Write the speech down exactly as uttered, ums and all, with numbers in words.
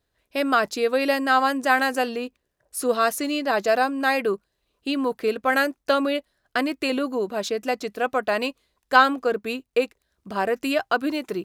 हे माचयेवयल्या नांवान जाणा जाल्ली सुहासिनी राजाराम नायडू ही मुखेलपणान तमीळ आनी तेलुगू भाशेंतल्या चित्रपटांनी काम करपी एक भारतीय अभिनेत्री.